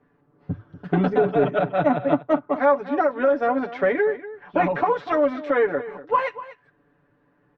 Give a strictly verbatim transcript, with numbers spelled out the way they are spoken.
Who's gonna say? Kyle, did you not realize I was a traitor? My co-star was a traitor. What?